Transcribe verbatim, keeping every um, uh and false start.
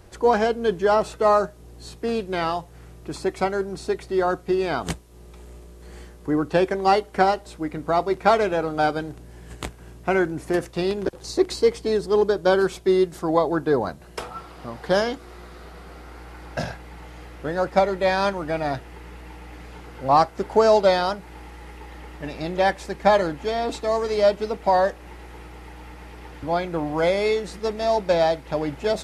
Let's go ahead and adjust our speed now to six hundred sixty R P M. If we were taking light cuts, we can probably cut it at eleven fifteen, but six sixty is a little bit better speed for what we're doing. Okay? Bring our cutter down. We're going to lock the quill down. Going to index the cutter just over the edge of the part. We're going to raise the mill bed till we just